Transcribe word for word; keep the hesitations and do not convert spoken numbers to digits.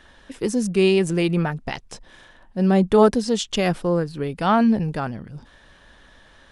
is as gay as Lady Macbeth, and my daughter's as cheerful as Regan and Goneril.